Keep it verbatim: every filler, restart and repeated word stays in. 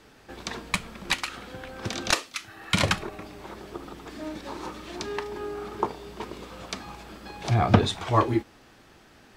Now this part we